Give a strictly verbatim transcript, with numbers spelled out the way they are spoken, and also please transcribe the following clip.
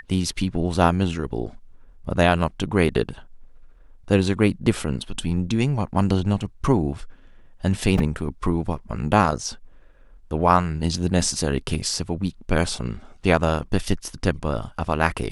These peoples are miserable, but they are not degraded. There is a great difference between doing what one does not approve and feigning to approve what one does. The one is the necessary case of a weak person, the other befits the temper of a lackey.